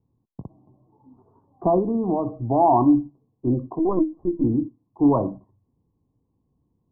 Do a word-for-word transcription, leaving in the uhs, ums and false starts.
Khairi was born in Kuwait City, Kuwait.